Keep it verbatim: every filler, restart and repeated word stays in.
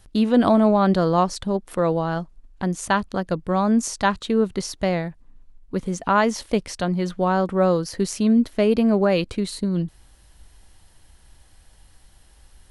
Even Onawandah lost hope for a while, and sat like a bronze statue of despair, with his eyes fixed on his wild rose, who seemed fading away too soon.